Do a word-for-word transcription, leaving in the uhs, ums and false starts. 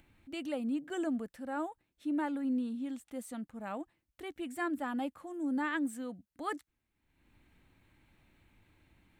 देग्लायनि गोलोम बोथोराव हिमालयनि हिल स्टेशनफोराव ट्रेफिक जाम जानायखौ नुना आं जोबोद